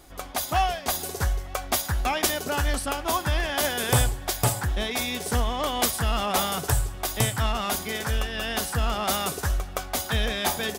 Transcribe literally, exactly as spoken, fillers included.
Ai me prane sanone e izosa e angelesa e pe